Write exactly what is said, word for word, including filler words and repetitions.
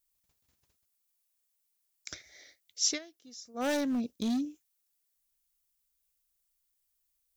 всякие слаймы и